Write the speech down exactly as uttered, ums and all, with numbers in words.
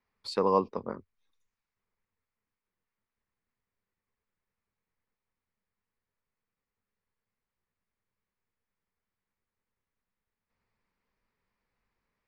بس هي الغلطة فاهم.